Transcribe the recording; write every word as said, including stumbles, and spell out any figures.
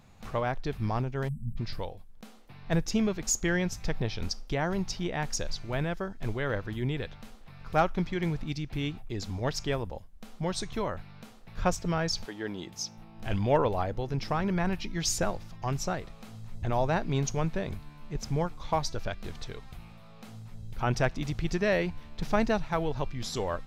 proactive monitoring and control, and a team of experienced technicians guarantee access whenever and wherever you need it. Cloud computing with E D P is more scalable, more secure, customized for your needs, and more reliable than trying to manage it yourself on site. And all that means one thing: it's more cost-effective too. Contact E D P today to find out how we'll help you soar